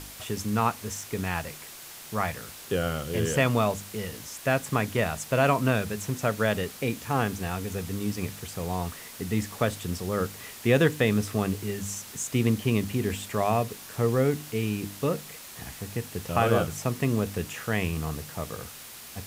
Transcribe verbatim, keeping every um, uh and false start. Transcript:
is not the schematic writer. Yeah, yeah. And yeah. Sam Wells is. That's my guess, but I don't know. But since I've read it eight times now, because I've been using it for so long, it, these questions lurk. The other famous one is Stephen King and Peter Straub co-wrote a book. I forget the title oh, yeah. of it. Something with a train on the cover. I